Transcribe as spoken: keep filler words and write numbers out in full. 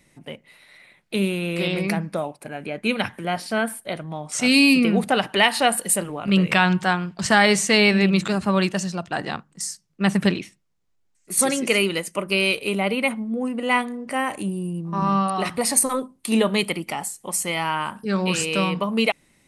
Eh, me Ok. encantó Australia. Tiene unas playas hermosas. Si te Sí, gustan las playas, es el lugar, me te digo. encantan. O sea, ese de mis cosas favoritas es la playa. Es- me hace feliz. Sí, sí, Son sí, sí. increíbles porque la arena es muy blanca y mm, las Ah, playas son kilométricas. O sea, qué eh, gusto. vos mirás.